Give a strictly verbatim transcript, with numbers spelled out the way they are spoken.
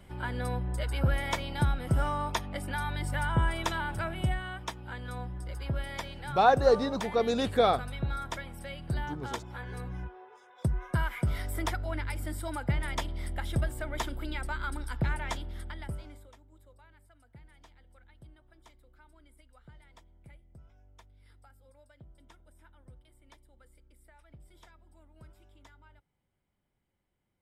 I know they be waiting on me though. It's not me shy my career. I know they be waiting on. Baada ya dini kukamilika, sun tabo na ai sun so magana ne, gashi ban san rashin kunya ba amin a kara ne. Allah sai ne so rubuto bana san magana ne. Alquran in na kwance to kamo ne zai wahala ne. Kai ba tsoro bane in durkusa an roke su ne to ba su isa bane. Sun sha bugun ruwan ciki na malam.